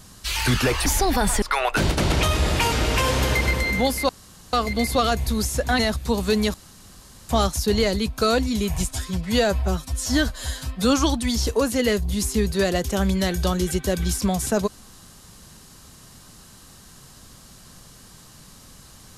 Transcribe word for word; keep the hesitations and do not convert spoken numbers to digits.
Toute l'actu. cent vingt secondes. Bonsoir, bonsoir à tous. Un air pour venir harcelé à l'école. Il est distribué à partir d'aujourd'hui aux élèves du C E deux à la terminale dans les établissements Savoie.